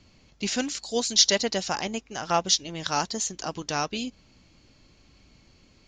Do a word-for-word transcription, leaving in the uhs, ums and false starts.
Die fünf großen Städte der Vereinigten Arabischen Emirate sind Abu Dhabi